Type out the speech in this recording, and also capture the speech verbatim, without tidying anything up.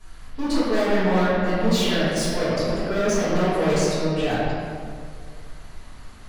He took rather more than his share of the sport, but the girls had no voice to object.